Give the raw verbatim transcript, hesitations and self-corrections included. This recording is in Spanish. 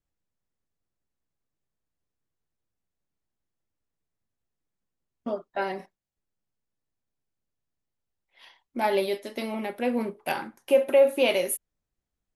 Total. Vale, yo te tengo una pregunta. ¿Qué prefieres?